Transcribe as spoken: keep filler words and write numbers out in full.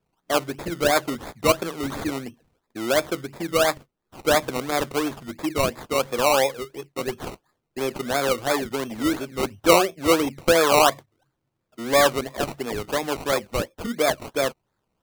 of the T-back. It's definitely seen less of the T-back stuff, and I'm not opposed to the T-back stuff at all, it, it, but it's, it's a matter of how you're going to use it. But don't really pair up Love and Espinal. It's almost like the T-back stuff